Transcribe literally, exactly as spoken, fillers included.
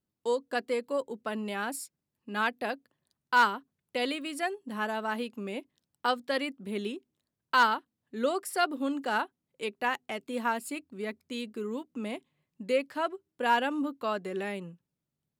ओ कतेको उपन्यास, नाटक आ टेलीविजन धारावाहिकमे अवतरित भेलीह आ लोकसभ हुनका एकटा ऐतिहासिक व्यक्तिक रूपमे देखब प्रारम्भ कऽ देलनि।